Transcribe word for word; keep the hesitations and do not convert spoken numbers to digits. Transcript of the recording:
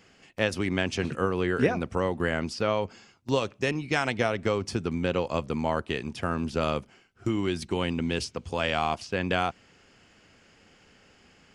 as we mentioned earlier yeah. in the program. So, look, then you kind of got to go to the middle of the market in terms of who is going to miss the playoffs. And uh,